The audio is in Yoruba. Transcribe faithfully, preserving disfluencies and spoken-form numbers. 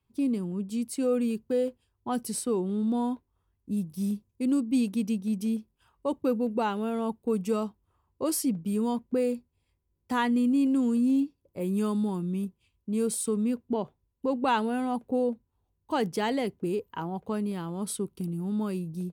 Kìnìún jí tí ó rí i pé wọ́n ti so òun mọ́ igi, inú bí i gidigidi. Ó pe gbogbo àwọn ẹranko jọ, ó sì bi wọ́n pé, ta ni nínú yín, ẹ̀yin ọmọ mi, ni ó so mí pọ̀? Gbogbo àwọn ẹranko kọ̀ jálẹ̀ pé àwọn kọ́ ni àwọn so kìnìún mọ́ igi.